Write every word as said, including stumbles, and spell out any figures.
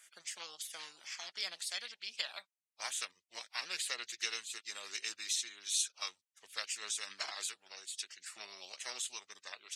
control. So happy and excited to be here. Awesome. Well, I'm excited to get into, you know, the A B Cs of perfectionism as it relates to control. Tell us a little bit about yourself.